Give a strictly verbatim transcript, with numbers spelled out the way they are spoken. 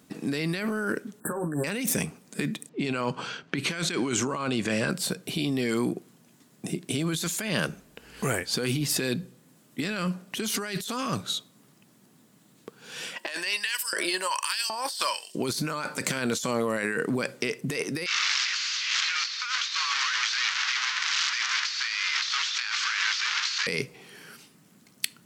they never told me anything. They, you know, because it was Ronnie Vance, he knew he, he was a fan. Right. So he said, you know, just write songs. And they never, you know, I also was not the kind of songwriter. What it, they, they, you know, some songwriters they, they would they would say, some staff writers they would say,